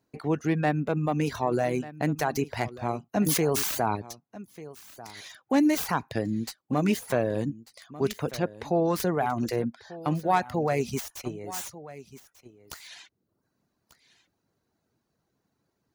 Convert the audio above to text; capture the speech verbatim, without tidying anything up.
would remember Mummy Holly and Daddy Pepper and feel sad. When this happened, Mummy Fern would put her paws around him and wipe away his tears.